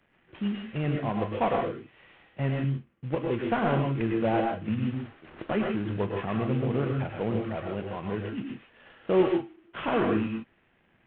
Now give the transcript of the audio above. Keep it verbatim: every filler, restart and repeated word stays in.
heat in on the pottery. And what they found is that these spices were pounding the mortar and pestle and prevalent on their teeth. So Kylie